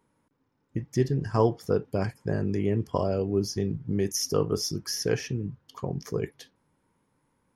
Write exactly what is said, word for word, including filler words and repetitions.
It didn't help that back then the empire was in midst of a succession conflict.